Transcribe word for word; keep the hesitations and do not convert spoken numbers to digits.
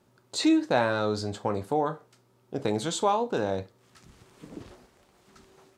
two thousand twenty-four, and things are swell today.